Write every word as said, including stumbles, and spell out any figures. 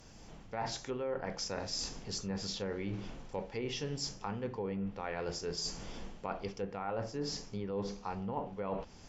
Vascular access is necessary for patients undergoing dialysis, but if the dialysis needles are not well